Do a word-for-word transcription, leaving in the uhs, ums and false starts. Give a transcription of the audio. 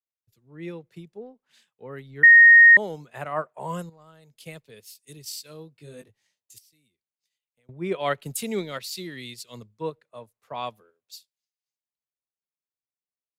with real people, or you're home at our online campus. It is so good to see you. And we are continuing our series on the book of Proverbs.